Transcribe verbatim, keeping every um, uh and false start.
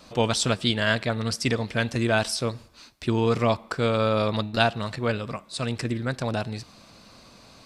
un po' verso la fine, eh, che hanno uno stile completamente diverso, più rock eh, moderno, anche quello, però sono incredibilmente moderni.